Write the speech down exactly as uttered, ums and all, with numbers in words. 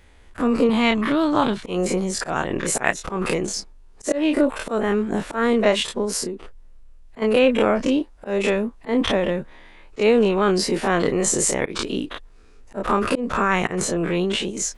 Pumpkinhead grew a lot of things in his garden besides pumpkins, so he cooked for them a fine vegetable soup, and gave Dorothy, Ojo, and Toto, the only ones who found it necessary to eat, a pumpkin pie and some green cheese.